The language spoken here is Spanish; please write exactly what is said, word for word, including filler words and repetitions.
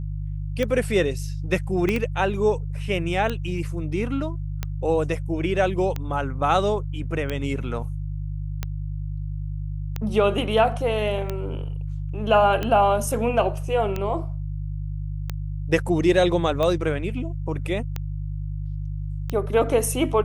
¿Qué prefieres? ¿Descubrir algo genial y difundirlo? ¿O descubrir algo malvado y prevenirlo? Yo diría que mm, la, la segunda opción, ¿no? ¿Descubrir algo malvado y prevenirlo? ¿Por qué? Yo creo que sí,